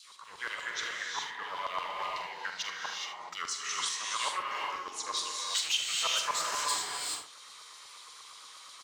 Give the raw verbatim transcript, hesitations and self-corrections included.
Слушай,